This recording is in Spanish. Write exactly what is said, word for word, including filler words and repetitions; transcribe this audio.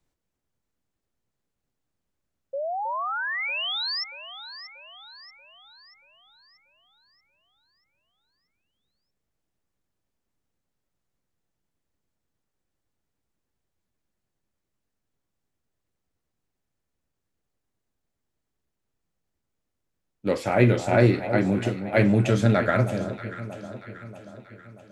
Los hay, los hay. Hay muchos, hay muchos en la cárcel.